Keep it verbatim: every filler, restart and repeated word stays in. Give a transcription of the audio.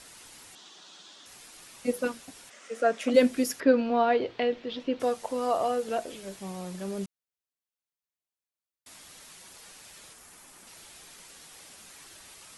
C'est ça, c'est ça, tu l'aimes plus que moi, et elle, je sais pas quoi, oh là, je enfin, vraiment